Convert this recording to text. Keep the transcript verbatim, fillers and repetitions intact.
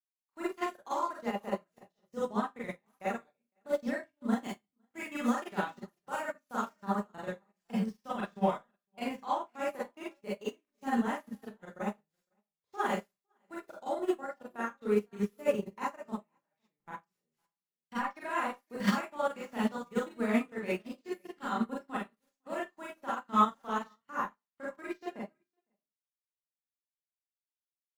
Quick has all the jet set exceptions you'll want for your getaway, like European linen, premium luggage options, butter, soft metallic leather, and so much more. And it's all priced at fifty to eighty percent less than similar brands. Plus, Quick only works with factories through safe, ethical practices. Pack your bags with high-quality essentials you'll be wearing for vacations to come with Quince. Go to quince dot com slash pack for free shipping.